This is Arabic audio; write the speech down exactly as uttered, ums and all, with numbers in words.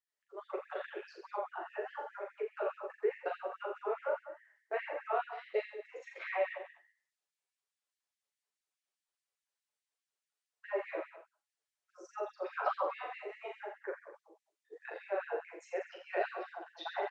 نخرج على حد صحاب أهلها، فبجيب طلبات البيت باخدها برّه، فاهم؟ فبتمسك حالك. أيوه، بالضبط، وحق أضيع من إنك بيبقى فيها جنسيات كتيرة أوي، فأنت مش عارف